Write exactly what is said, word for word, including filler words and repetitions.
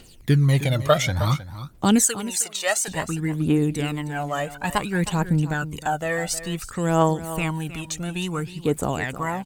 Didn't make an impression, huh? Honestly, when you suggested that we review Dan in Real Life, I thought you were talking about the other Steve Carell Family Beach movie where he gets all aggro.